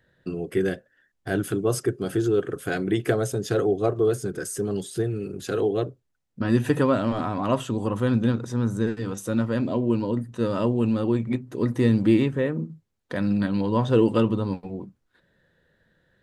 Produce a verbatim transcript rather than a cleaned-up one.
وكده. هل في الباسكت ما فيش غير في امريكا مثلا شرق وغرب بس متقسمه نصين شرق وغرب؟ ما دي الفكرة بقى، أنا ما ما أعرفش جغرافيا الدنيا متقسمة إزاي، بس أنا فاهم أول ما قلت أول ما جيت قلت إن بي إيه فاهم، كان الموضوع شرق وغرب ده موجود.